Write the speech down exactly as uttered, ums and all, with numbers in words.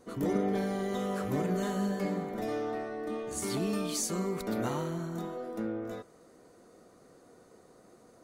Chmurné, chmurné, zdí jsou v tmách.